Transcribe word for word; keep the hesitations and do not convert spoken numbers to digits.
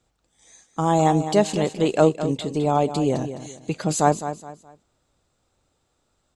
I am definitely open to the idea because I've